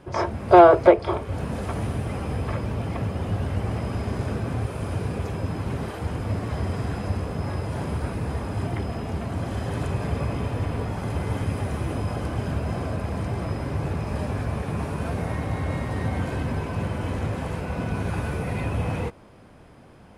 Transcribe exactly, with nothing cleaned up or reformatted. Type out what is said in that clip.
Uh, thank you.